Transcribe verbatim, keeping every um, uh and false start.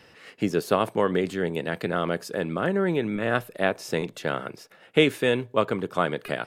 He's a sophomore majoring in economics and minoring in math at Saint John's. Hey, Finn, welcome to ClimateCast.